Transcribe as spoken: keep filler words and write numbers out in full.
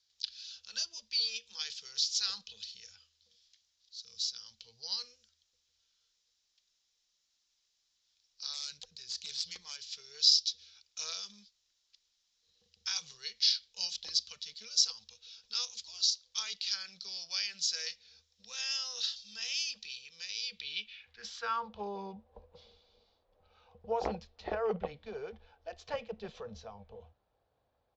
And that would be my first sample here. So sample one. And this gives me my first um, average of this particular sample. Now, of course, I can go away and say, well, maybe, maybe the sample wasn't terribly good. Let's take a different sample.